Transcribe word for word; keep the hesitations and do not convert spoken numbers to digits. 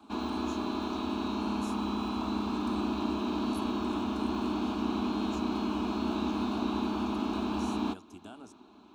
Jel ti danas